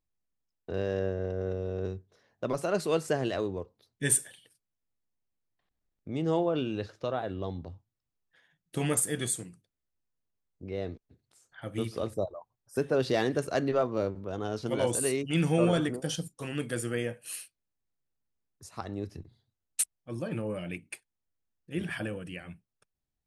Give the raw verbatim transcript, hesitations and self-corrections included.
أه... طب اسالك سؤال سهل قوي برضه. اسأل. مين هو اللي اخترع اللمبه؟ توماس اديسون. جامد. شوف سؤال حبيبي. سهل اهو، بس انت مش يعني انت اسالني بقى ب... ب... انا عشان الاسئله خلاص، ايه. مين هو اللي اكتشف قانون الجاذبية؟ اسحاق نيوتن. الله ينور عليك. ايه الحلاوة دي يا عم.